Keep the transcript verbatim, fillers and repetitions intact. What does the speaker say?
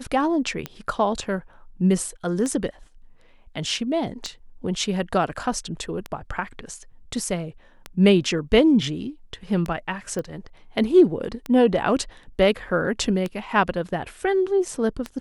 gallantry, he called her Miss Elizabeth, and she meant, when she had got accustomed to it by practice, to say Major Benjy to him by accident, and he would, no doubt, beg her to make a habit of that friendly slip of the